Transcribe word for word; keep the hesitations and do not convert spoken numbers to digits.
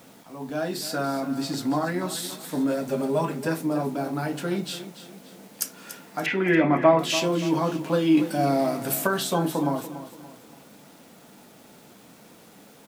Hello guys, um, this is Marius from uh, the melodic death metal band Night Rage. Actually, I'm about to show you how to play uh, the first song from our